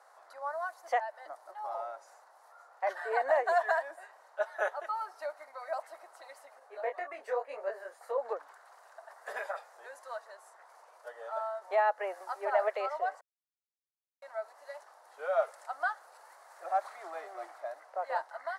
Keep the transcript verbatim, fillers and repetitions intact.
Do you want to watch the Batman? No. no. At the end of it. I thought I was joking, but we all took it seriously. You better be joking, because it's so good. It was delicious. Okay. Um, yeah, Prem, you never tasted it. In rugby today? Sure. Amma? It'll have to be late, like ten. Yeah, Amma?